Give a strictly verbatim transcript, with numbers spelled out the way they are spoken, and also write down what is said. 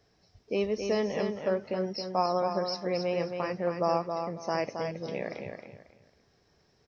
Davison and Perkins follow her screaming and find her locked inside engineering.